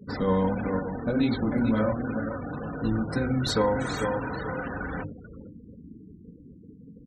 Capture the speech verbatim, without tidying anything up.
So everything is working well in terms of